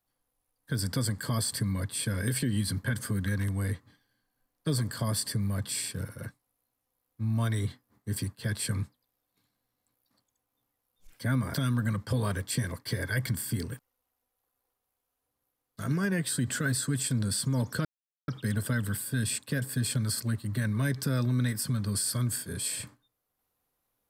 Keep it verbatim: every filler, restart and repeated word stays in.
because it doesn't cost too much. Uh, if you're using pet food anyway, it doesn't cost too much uh, money if you catch them. Come on. This time we're going to pull out a channel cat. I can feel it. I might actually try switching to small cut bait if I ever fish catfish on this lake again. Might uh, eliminate some of those sunfish.